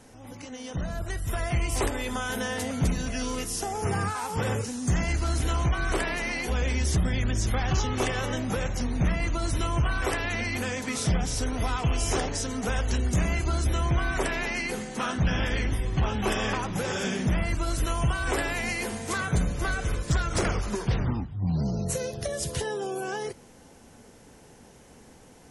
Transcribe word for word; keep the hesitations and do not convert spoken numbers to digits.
Looking at your lovely face, scream my name. You do it so loud, but the neighbors know my name. Where you screaming, scratching, yelling, but the neighbors know my name. They be stressing while we sexing, but the neighbors know my name. My name, my name. I bet the neighbors know my name. My, my, my, my. Take this pillow right.